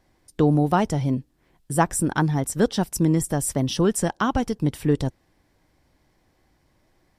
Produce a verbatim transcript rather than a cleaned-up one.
Domo weiterhin. Sachsen-Anhalts Wirtschaftsminister Sven Schulze arbeitet mit Flöter